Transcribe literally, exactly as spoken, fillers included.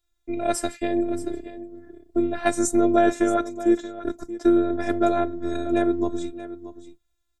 للأسف يعني للأسف يعني كنت حاسس إن أنا ضيعت فيها وقت كتير. أنا كنت بحب ألعب لعبة بابجي لعبة بابجي